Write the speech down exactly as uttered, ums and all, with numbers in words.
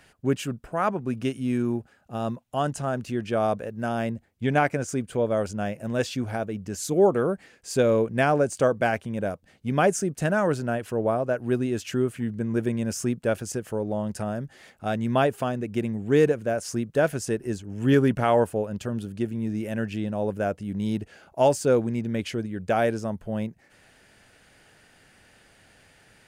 which would probably get you um, on time to your job at nine. You're not going to sleep twelve hours a night unless you have a disorder. So now let's start backing it up. You might sleep ten hours a night for a while. That really is true if you've been living in a sleep deficit for a long time. Uh, and you might find that getting rid of that sleep deficit is really powerful in terms of giving you the energy and all of that that you need. Also, we need to make sure that your diet is on point.